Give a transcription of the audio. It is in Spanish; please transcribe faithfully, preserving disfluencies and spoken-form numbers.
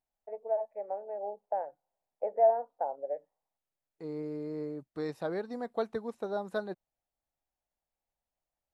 Películas que más me gustan es de Adam Sandler. Eh, pues a ver, dime cuál te gusta de Adam Sandler.